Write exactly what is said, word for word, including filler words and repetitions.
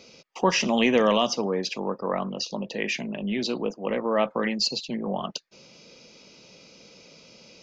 Fortunately, there are lots of ways to work around this limitation and use it with whatever operating system you want.